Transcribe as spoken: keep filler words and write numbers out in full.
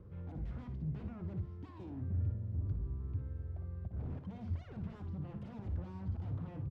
and perhaps bigger than steam. The cereblocks of volcanic glass are called